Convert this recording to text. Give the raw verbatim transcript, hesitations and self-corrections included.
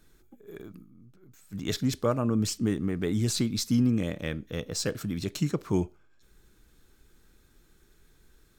øh, jeg skal lige spørge dig noget med, med, med, hvad I har set i stigning af, af, af salg, fordi hvis jeg kigger på